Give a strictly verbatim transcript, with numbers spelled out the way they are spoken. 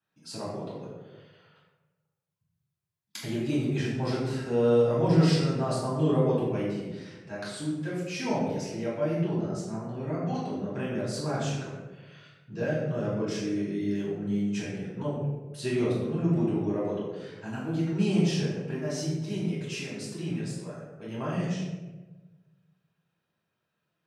сработало. Евгений пишет, может, э, можешь на основную работу пойти? Так суть-то в чем? Если я пойду на основную работу, например, сварщиком, да, но я больше и, и у меня ничего нет, ну, серьезно, ну, любую другую работу, она будет меньше приносить денег, чем стримерство, понимаешь?